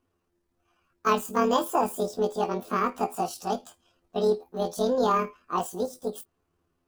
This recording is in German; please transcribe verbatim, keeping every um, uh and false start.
Als Vanessa sich mit ihrem Vater zerstritt, blieb Virginia als wichtigste